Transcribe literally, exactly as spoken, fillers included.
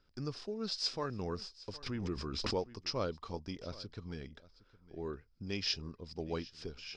In the forests far north of Three Rivers dwelt the tribe called the Atikamekw, or Nation of the White Fish.